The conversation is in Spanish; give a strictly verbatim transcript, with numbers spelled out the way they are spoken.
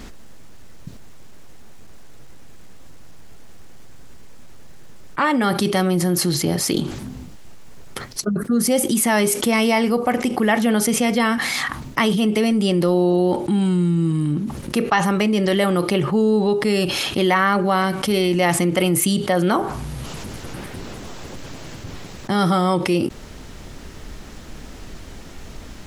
Ah, no, aquí también son sucias, sí. Son sucias y sabes que hay algo particular, yo no sé si allá hay gente vendiendo, mm, que pasan vendiéndole a uno que el jugo, que el agua, que le hacen trencitas, ¿no? Ajá, ok.